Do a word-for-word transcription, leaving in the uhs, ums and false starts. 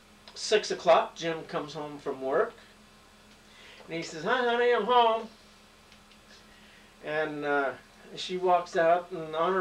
six o'clock, Jim comes home from work. And he says, "Hi, honey, I'm home." And uh, she walks out, and on her